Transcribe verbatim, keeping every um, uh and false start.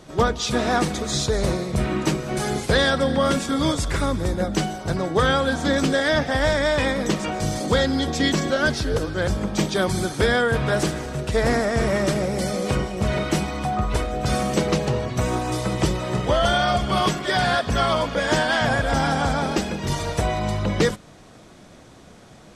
What you have to say? They're the ones who's coming up, and the world is in their hands. When you teach the children, teach them the very best you can. The world won't get no better.